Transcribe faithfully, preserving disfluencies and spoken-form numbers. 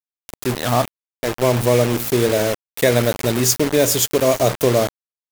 ha van valamiféle kellemetlen ízkombináció, és akkor attól a